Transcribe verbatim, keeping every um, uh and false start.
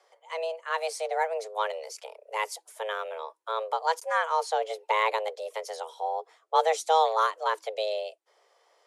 I mean, obviously, the Red Wings won in this game. That's phenomenal. Um, but let's not also just bag on the defense as a whole. While there's still a lot left to be